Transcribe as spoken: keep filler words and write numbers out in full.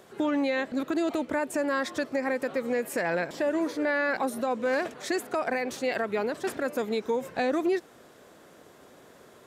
Wspólnie wykonują tą pracę na szczytny, charytatywny cel. Przeróżne ozdoby, wszystko ręcznie robione przez pracowników. Również